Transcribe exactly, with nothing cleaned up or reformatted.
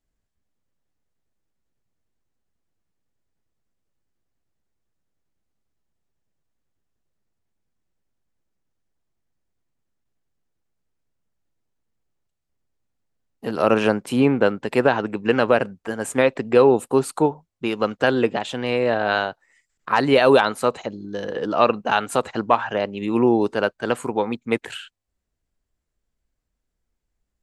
الارجنتين ده انت كده هتجيب لنا برد. انا سمعت الجو في كوسكو بيبقى متلج عشان هي عالية قوي عن سطح ال- الارض، عن سطح البحر، يعني بيقولوا ثلاثة آلاف وأربعمائة متر.